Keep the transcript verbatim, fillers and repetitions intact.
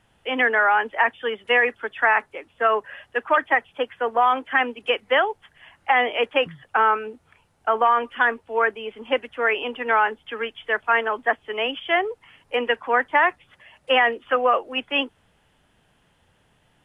interneurons actually is very protracted. So the cortex takes a long time to get built, and it takes um, a long time for these inhibitory interneurons to reach their final destination in the cortex. And so what we think